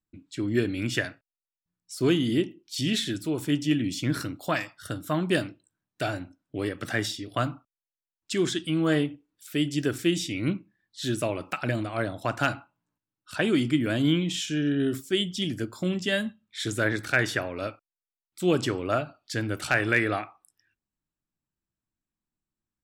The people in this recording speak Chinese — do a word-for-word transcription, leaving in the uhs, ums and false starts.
就越明显。所以即使坐飞机旅行很快很方便，但我也不太喜欢，就是因为飞机的飞行制造了大量的二氧化碳。还有一个原因是飞机里的空间实在是太小了，坐久了真的太累了。